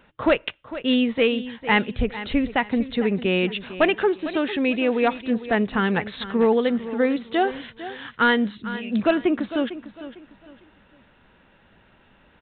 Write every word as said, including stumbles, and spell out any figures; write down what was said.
quick, quick easy, easy. Um, it takes um, two, it seconds, two seconds to engage. engage. When it comes to when social media, we often media, spend time like scrolling, scrolling through stuff, stuff and, and you've got to think of social